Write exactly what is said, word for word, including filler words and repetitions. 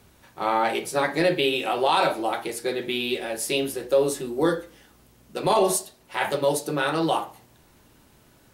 Uh, it's not going to be a lot of luck. It's going to be, uh, it seems that those who work the most have the most amount of luck.